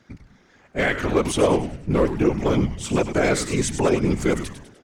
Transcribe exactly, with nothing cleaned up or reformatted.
Air Calypso, North Dublin, slip past East Bladen fifth.